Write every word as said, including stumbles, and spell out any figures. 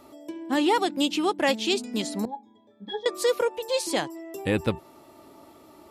А я вот ничего прочесть не смог. Даже цифру пятьдесят. Это